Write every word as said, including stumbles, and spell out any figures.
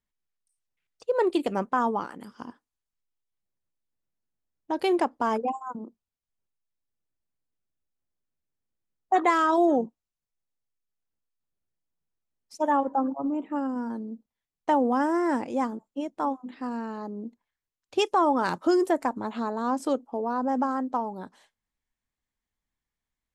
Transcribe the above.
ที่มันกินกับน้ำปลาหวานนะคะแล้วกินกับปลาย่างสะเดาสะเดาตองก็ไม่ทานแต่ว่าอย่างที่ตองทานที่ตองอ่ะเพิ่งจะกลับมาทานล่าสุดเพราะว่าแม่บ้านตองอ่ะ